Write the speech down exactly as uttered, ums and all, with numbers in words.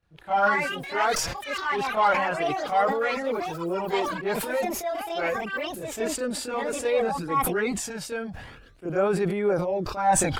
cars and trucks. This car has a carburetor, which is a little bit different, but the system's still the same. This is a great system. For those of you with old classic